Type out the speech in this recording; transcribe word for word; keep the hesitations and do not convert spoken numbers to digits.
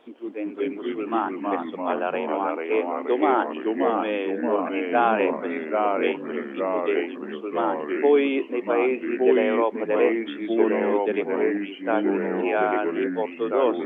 includendo i musulmani. Adesso parleremo anche domani come organizzare i musulmani. Poi nei paesi dell'Europa dell'Est ci sono delle comunità cristiane ortodossi